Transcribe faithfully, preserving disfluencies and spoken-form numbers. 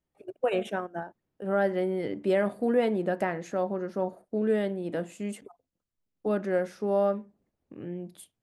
行为上的，比如说人别人忽略你的感受，或者说忽略你的需求，或者说，嗯。